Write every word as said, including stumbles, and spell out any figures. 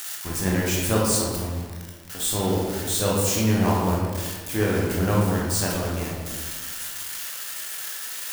Within her she felt something. Her soul, herself, she knew not what, thrilled and turned over and settled again.